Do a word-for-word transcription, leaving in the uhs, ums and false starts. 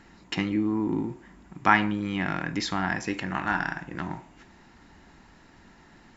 can you buy me uh this one I say cannot lah you know